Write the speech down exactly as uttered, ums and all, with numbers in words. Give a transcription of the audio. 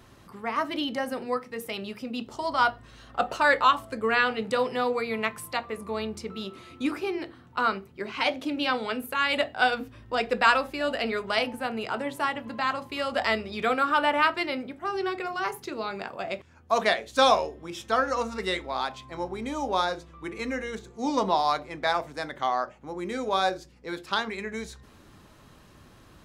Gravity doesn't work the same. You can be pulled up apart off the ground and don't know where your next step is going to be. You can, um, your head can be on one side of like the battlefield and your legs on the other side of the battlefield, and you don't know how that happened, and you're probably not gonna last too long that way. Okay, so we started Oath of the Gatewatch, and what we knew was we'd introduced Ulamog in Battle for Zendikar, and what we knew was it was time to introduce